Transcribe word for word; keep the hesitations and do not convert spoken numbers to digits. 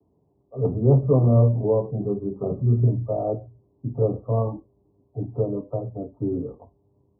As the astronaut walks into the translucent pad, he transforms into an opaque material.